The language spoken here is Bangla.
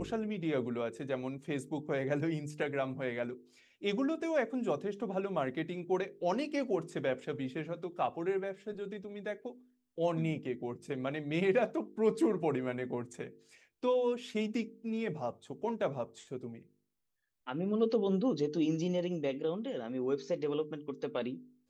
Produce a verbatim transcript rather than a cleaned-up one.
সোশ্যাল মিডিয়াগুলো আছে, যেমন ফেসবুক হয়ে গেল, ইনস্টাগ্রাম হয়ে গেল, এগুলোতেও এখন যথেষ্ট ভালো মার্কেটিং করে অনেকে করছে ব্যবসা। বিশেষত কাপড়ের ব্যবসা যদি তুমি দেখো, অনেকে করছে, মানে মেয়েরা তো প্রচুর পরিমাণে করছে। তো সেই দিক নিয়ে ভাবছো, কোনটা ভাবছো তুমি? আমি মূলত বন্ধু যেহেতু ইঞ্জিনিয়ারিং ব্যাকগ্রাউন্ডের, আমি ওয়েবসাইট ডেভেলপমেন্ট করতে পারি,